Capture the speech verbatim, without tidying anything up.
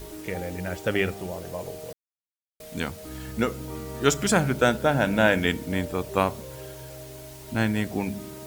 liikkeelle, eli näistä virtuaalivaluutoista. Joo. No, jos pysähdytään tähän näin, niin, niin tota, näin niin kuin